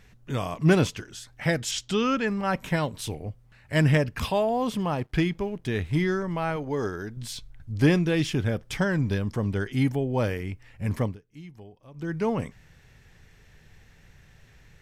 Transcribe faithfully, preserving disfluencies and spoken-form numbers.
uh, ministers had stood in my council and had caused my people to hear my words, then they should have turned them from their evil way and from the evil of their doing.